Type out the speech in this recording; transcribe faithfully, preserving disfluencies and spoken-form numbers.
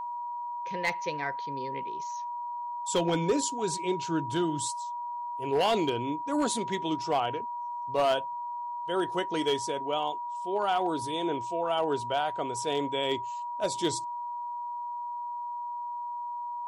connecting our communities. So when this was introduced in London, there were some people who tried it, but very quickly they said, well, four hours in and four hours back on the same day, that's just